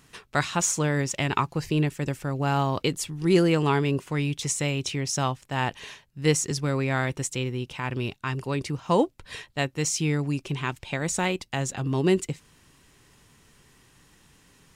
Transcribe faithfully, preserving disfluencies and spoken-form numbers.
for Hustlers and Awkwafina for the Farewell, it's really alarming for you to say to yourself that this is where we are at the State of the Academy. I'm going to hope that this year we can have Parasite as a moment. If